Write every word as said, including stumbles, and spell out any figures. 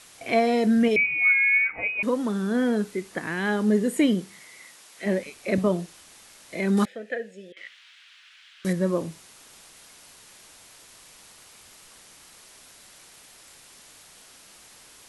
É meio romance e tal, mas assim, é, é bom. É uma fantasia, mas é bom.